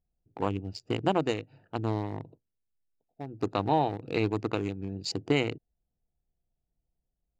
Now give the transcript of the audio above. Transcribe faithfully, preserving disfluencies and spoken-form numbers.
こうありまして、なので、あの、本とかも英語とかで読むようにしてて